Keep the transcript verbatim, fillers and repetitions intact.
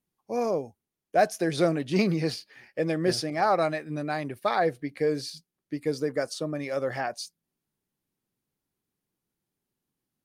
oh, that's their zone of genius, and they're missing yeah. out on it in the nine to five because, because they've got so many other hats